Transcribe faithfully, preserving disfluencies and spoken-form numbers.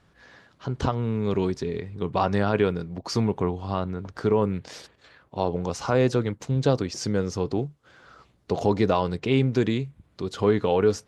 한탕으로 이제 이걸 만회하려는 목숨을 걸고 하는 그런 어, 뭔가 사회적인 풍자도 있으면서도 또 거기에 나오는 게임들이 또 저희가 어렸을